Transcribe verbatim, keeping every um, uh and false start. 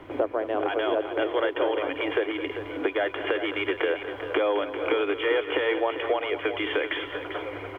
stuff right now. I know, that's what I told him, and he said he, the guy said he needed to go and go to the J F K one twenty at fifty-six.